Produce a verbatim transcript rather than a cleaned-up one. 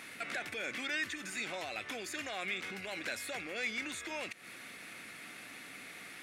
Da Pan, durante o desenrola com o seu nome, o nome da sua mãe e nos conte.